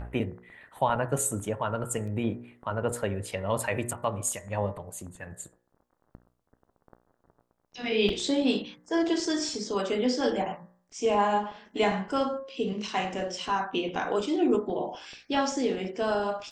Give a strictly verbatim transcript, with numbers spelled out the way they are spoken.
店，花那个时间，花那个精力，花那个车油钱，然后才会找到你想要的东西，这样子。对，所以这就是其实我觉得就是两家两个平台的差别吧。我觉得如果要是有一个